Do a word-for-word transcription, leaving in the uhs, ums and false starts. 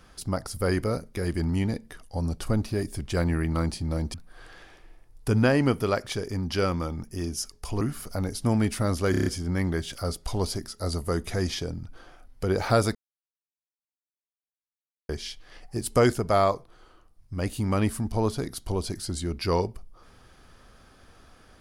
Max Weber gave in Munich on the twenty-eighth of January nineteen ninety. The name of the lecture in German is Beruf, and it's normally translated in English as Politics as a Vocation, but it has a It's both about making money from politics, politics as your job,